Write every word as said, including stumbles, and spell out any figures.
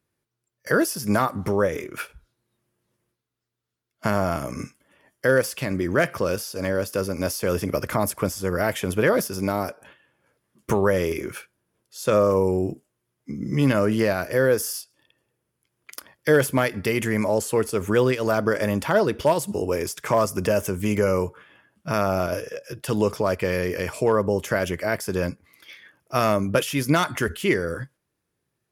Eris is not brave. Um, Eris can be reckless, and Eris doesn't necessarily think about the consequences of her actions, but Eris is not brave. So, you know, yeah, Eris, Eris might daydream all sorts of really elaborate and entirely plausible ways to cause the death of Vigo uh, to look like a, a horrible, tragic accident. Um, but she's not Drakir.